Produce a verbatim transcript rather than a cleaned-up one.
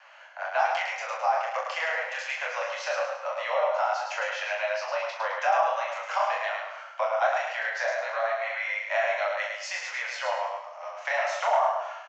Uh, not getting to the pocket, but carrying, just because, like you said, of, of the oil concentration, and then as the lanes break down, the lanes would come to him. But I think you're exactly right. Maybe adding up, he seems to be a storm, a fan of Storm,